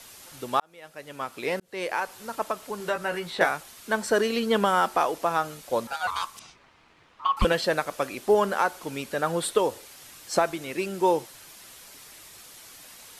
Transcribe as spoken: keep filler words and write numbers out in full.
Dumami ang kanyang mga kliyente at nakapagpundar na rin siya ng sarili niya mga paupahang kontra. Ito na siya nakapag-ipon at kumita ng husto. Sabi ni Ringo,